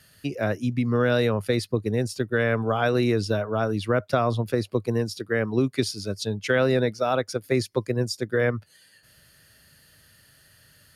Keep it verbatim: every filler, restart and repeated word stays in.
uh, E B Morelia on Facebook and Instagram. Riley is at Riley's Reptiles on Facebook and Instagram. Lucas is at Centralian Exotics at Facebook and Instagram.